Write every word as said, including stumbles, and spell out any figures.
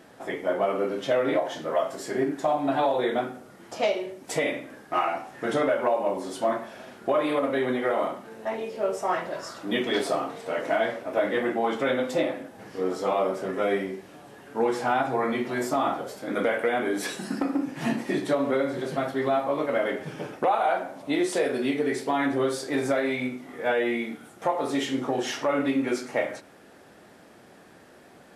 I think they won it at a charity auction, the right to sit in. Tom, how old are you, man? Ten. Ten. Alright. We're talking about role models this morning. What do you want to be when you grow up? A nuclear scientist. Nuclear scientist, okay. I think every boy's dream at ten was either to be Royce Hart or a nuclear scientist. In the background is, is John Burns, who just makes me laugh by looking at him. Righto, you said that you could explain to us is a, a proposition called Schrodinger's cat.